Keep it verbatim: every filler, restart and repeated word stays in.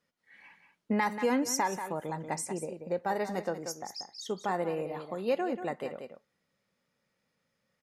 Nació en Salford, Lancashire, de padres metodistas; su padre era joyero y platero.